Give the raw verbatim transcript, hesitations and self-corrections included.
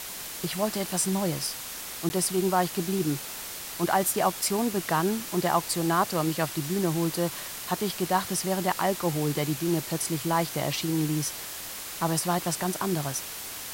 Ich wollte etwas Neues und deswegen war ich geblieben. Und als die Auktion begann und der Auktionator mich auf die Bühne holte, hatte ich gedacht, es wäre der Alkohol, der die Dinge plötzlich leichter erschienen ließ. Aber es war etwas ganz anderes.